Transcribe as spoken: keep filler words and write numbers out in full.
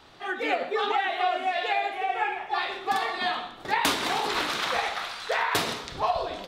Yeah, yeah, yeah, yeah, yeah, yeah, yeah, yeah. Holy shit! Holy